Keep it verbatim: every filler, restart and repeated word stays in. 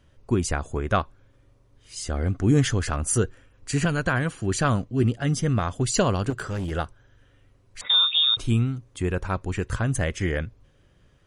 跪下回道：“小人不愿受赏赐，只上那大人府上为您鞍牵马后效劳就可以了。”听觉得他不是贪财之人，